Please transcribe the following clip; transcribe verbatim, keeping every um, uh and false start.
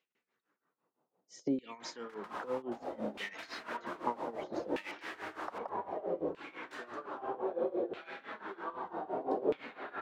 See also Bose index to Popper's snake.